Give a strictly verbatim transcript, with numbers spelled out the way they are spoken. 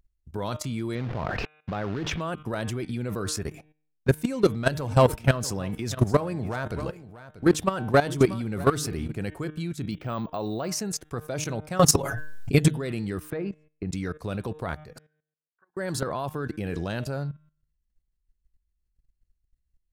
Brought to you in part by Richmont Graduate University. The field of mental health counseling is growing rapidly. Richmont Graduate University can equip you to become a licensed professional counselor, integrating your faith into your clinical practice. Programs are offered in Atlanta,